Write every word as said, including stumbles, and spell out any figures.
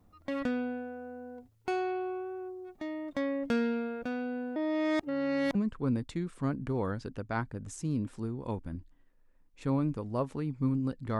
Moment when the two front doors at the back of the scene flew open, showing the lovely moonlit garden.